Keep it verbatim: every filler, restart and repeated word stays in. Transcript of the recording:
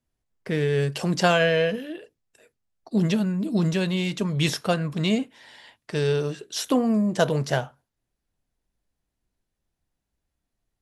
그 경찰 운전 운전이 좀 미숙한 분이 그 수동 자동차